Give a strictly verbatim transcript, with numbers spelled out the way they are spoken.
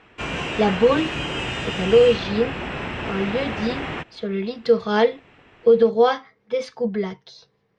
La Baule est à l'origine un lieu-dit sur le littoral au droit d'Escoublac.